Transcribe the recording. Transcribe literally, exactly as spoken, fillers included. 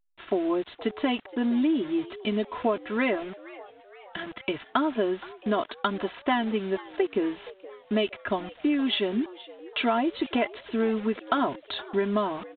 forward to take the lead in a quadrille, and if others, not understanding the figures, make confusion, try to get through without remark.